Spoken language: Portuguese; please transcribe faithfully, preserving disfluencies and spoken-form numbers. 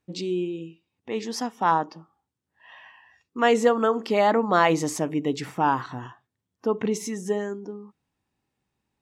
de beijo safado. Mas eu não quero mais essa vida de farra. Tô precisando